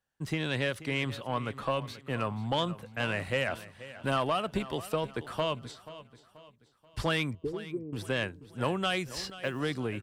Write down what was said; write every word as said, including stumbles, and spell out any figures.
seventeen and a half games on the Cubs in a month and a half. Now, a lot of people felt the Cubs playing games then. No nights at Wrigley.